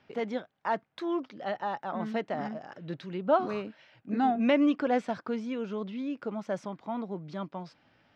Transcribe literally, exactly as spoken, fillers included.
C'est-à-dire à tout, à, à, en mmh, fait, à, mmh. à, de tous les bords. Oui. Non. Même Nicolas Sarkozy aujourd'hui commence à s'en prendre aux bien-pensants.